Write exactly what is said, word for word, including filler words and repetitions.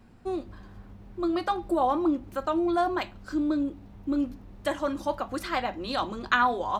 มึงไม่ต้องกลัวว่ามึงจะต้องเริ่มใหม่คือมึงมึงจะทนคบกับผู้ชายแบบนี้หรอมึงเอาหรอ